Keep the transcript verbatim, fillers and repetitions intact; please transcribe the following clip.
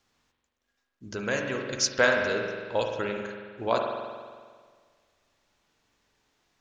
The menu expanded, offering What?